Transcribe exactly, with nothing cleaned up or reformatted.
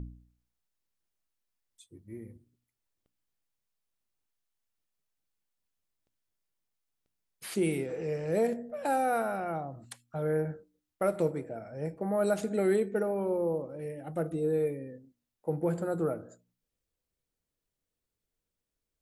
Sí. Sí, eh, es para, a ver, para tópica. Es como el aciclovir, pero eh, a partir de compuestos naturales.